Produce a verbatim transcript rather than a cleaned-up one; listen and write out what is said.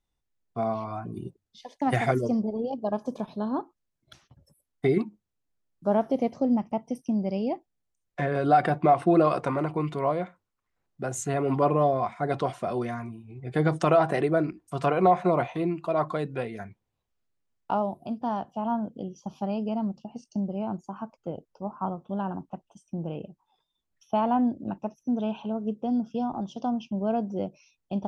اه يعني شفت هي مكتبة حلوة. اسكندرية؟ جربت تروح لها؟ ايه. جربت تدخل مكتبة اسكندرية؟ آه لا، كانت مقفولة وقت ما انا كنت رايح. بس هي من بره حاجة تحفة قوي يعني، هي كده كده في طريقها تقريبا، في طريقنا واحنا رايحين قلعة قايتباي يعني. او انت فعلا السفرية الجاية لما تروح اسكندرية انصحك ت- تروح على طول على مكتبة اسكندرية. فعلا مكتبة اسكندرية حلوة جدا وفيها أنشطة، مش مجرد انت